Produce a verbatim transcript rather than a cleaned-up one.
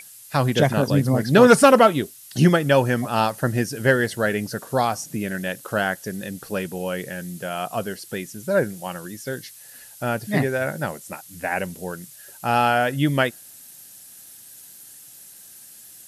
how he does Jeff not like sports. No, that's not about you. You might know him uh, from his various writings across the internet, Cracked and, and Playboy and uh, other spaces that I didn't want to research uh, to figure yeah. that out. No, it's not that important. Uh, you might